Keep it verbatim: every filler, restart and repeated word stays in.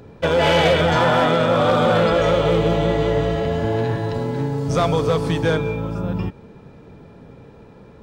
Zamboza fidèle.